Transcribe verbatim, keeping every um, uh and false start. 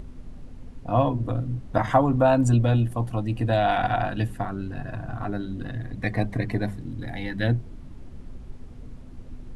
اه ب- بحاول بقى انزل بقى الفترة دي كده، الف على على الدكاترة كده في العيادات.